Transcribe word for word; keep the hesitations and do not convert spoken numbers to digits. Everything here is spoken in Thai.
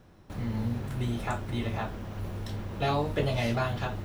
อืมดีครับดีเลยครับแล้วเป็นยังไงบ้างครับ